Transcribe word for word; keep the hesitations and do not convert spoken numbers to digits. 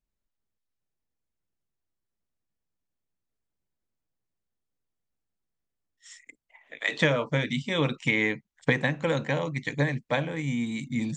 De hecho, fue brígido porque fue tan colocado que chocó en el palo y, y